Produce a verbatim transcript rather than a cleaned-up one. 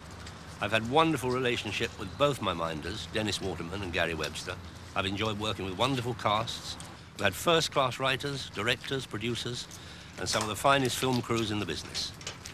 I've had wonderful relationship with both my minders, Dennis Waterman and Gary Webster. I've enjoyed working with wonderful casts. We've had first-class writers, directors, producers, and some of the finest film crews in the business.